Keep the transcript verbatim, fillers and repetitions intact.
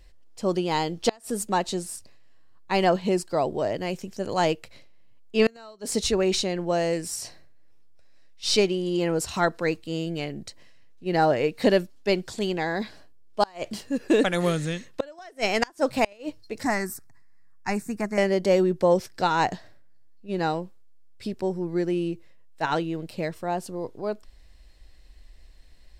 till the end, just as much as I know his girl would. And I think that, like, even though the situation was shitty and it was heartbreaking and, you know, it could have been cleaner, but but it wasn't. But it wasn't, and that's okay, because I think at the end of the day we both got, you know, people who really value and care for us. We're, we're